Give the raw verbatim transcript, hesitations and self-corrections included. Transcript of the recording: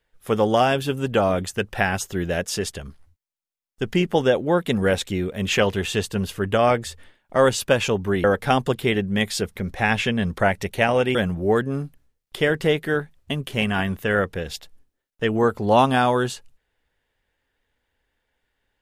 for the lives of the dogs that pass through that system. The people that work in rescue and shelter systems for dogs are a special breed. They're a complicated mix of compassion and practicality, and warden, caretaker, and canine therapist. They work long hours,